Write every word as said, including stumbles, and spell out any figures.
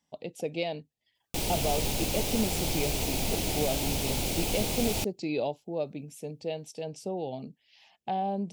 It's again about the ethnicity of people who are leaving, the ethnicity of who are being sentenced, and so on. And